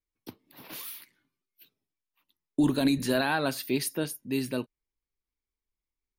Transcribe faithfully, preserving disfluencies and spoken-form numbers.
Organitzarà les festes des del